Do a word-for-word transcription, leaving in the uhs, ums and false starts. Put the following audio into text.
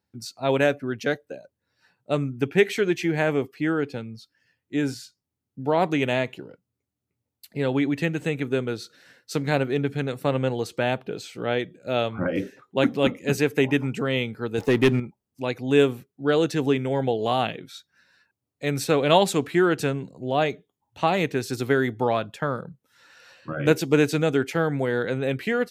I would have to reject that. Um, the picture that you have of Puritans is broadly inaccurate. You know, we, we tend to think of them as some kind of independent fundamentalist Baptists, right? Um, right. Like like as if they didn't drink or that they didn't like live relatively normal lives. And so, and also Puritan, like pietist, is a very broad term. Right. That's but it's another term where, and, and Puritan